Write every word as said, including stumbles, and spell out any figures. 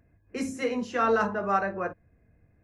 इससे इंशाअल्लाह तबारक व